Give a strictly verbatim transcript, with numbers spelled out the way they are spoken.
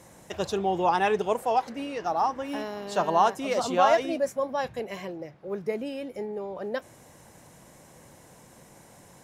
شو الموضوع؟ انا اريد غرفه وحدي، اغراضي، آه شغلاتي، اشيائي. مضايقني بس ما مضايقين اهلنا، والدليل انه النقل